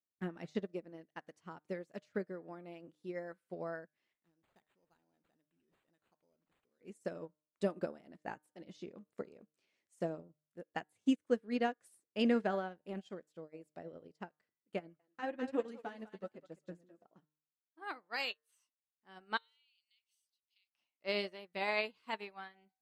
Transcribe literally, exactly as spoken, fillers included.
Um, I should have given it at the top. There's a trigger warning here for um, sexual violence and abuse in a couple of the stories. So don't go in if that's an issue for you. So th- that's Heathcliff Redux, a novella and short stories by Lily Tuck. Again, I would have been totally fine if the book had just been a novella. All right. Uh, my next pick is a very heavy one.